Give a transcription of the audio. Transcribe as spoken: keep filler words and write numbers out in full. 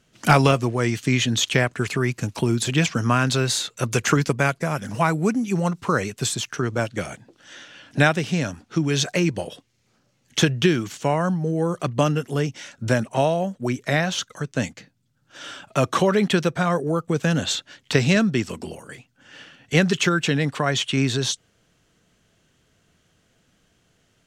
I love the way Ephesians chapter three concludes. It just reminds us of the truth about God. And why wouldn't you want to pray if this is true about God? Now to him who is able to do far more abundantly than all we ask or think, according to the power at work within us, to him be the glory in the church and in Christ Jesus